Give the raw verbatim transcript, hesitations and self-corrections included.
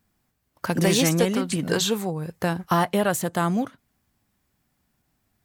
Когда движение есть это либидо. Живое, да. А эрос — это амур?